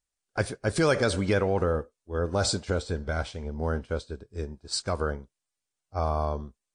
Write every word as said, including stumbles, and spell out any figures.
I, f- I feel like as we get older, we're less interested in bashing and more interested in discovering. Um,